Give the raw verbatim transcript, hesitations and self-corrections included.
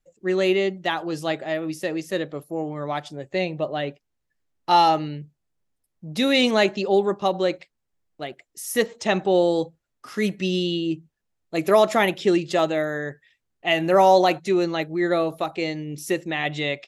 related. That was like, I we said, we said it before when we were watching the thing, but like, um, doing like the Old Republic, like Sith temple, creepy, like they're all trying to kill each other and they're all like doing like weirdo fucking Sith magic.